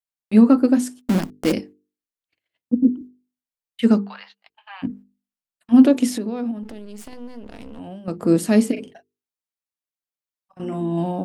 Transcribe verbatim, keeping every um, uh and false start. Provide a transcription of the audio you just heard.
洋楽が好きになって。うん。中学校ですね。うん。その時すごいほんとににせんねんだいの音楽最盛期だあの